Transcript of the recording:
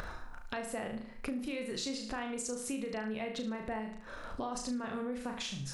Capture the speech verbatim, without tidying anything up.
I said, confused that she should find me still seated on the edge of my bed, lost in my own reflections.